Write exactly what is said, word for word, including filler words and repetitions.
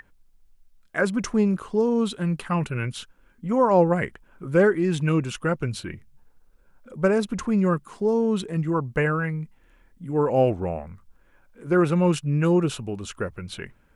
As between clothes and countenance, you're all right. There is no discrepancy. But as between your clothes and your bearing, you're all wrong. There is a most noticeable discrepancy.